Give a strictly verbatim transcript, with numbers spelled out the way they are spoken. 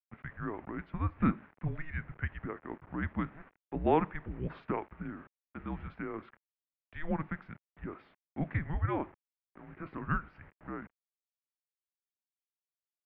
to figure out, right? So that's the, the lead in, the piggyback up, right? But a lot of people will stop there, and they'll just ask, do you want to fix it? Yes. Okay, moving on. And we just urgency, right?